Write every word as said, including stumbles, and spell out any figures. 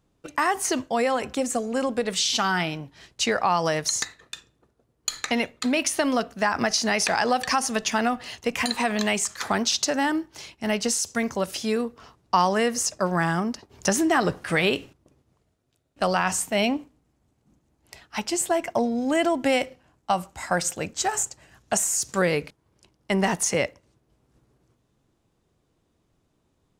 Add some oil, it gives a little bit of shine to your olives. And it makes them look that much nicer. I love Castelvetrano. They kind of have a nice crunch to them. And I just sprinkle a few olives around. Doesn't that look great? The last thing, I just like a little bit of parsley, just a sprig, and that's it.